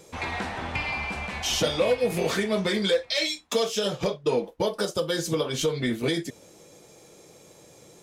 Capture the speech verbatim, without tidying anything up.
שלום וברוכים הבאים לאי כושר הוטדוג, פודקאסט הבייסבול הראשון בעברית.